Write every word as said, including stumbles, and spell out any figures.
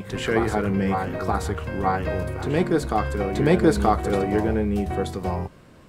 to show you how to make classic rye old fashioned. To make this cocktail, to make this cocktail, you're gonna need first of all